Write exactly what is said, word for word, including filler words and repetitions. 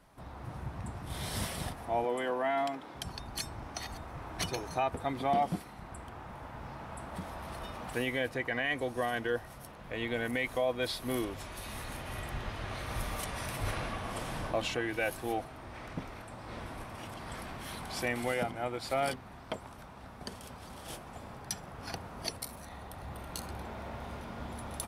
all the way around until the top comes off. Then you're going to take an angle grinder and you're going to make all this smooth. I'll show you that tool. Same way on the other side.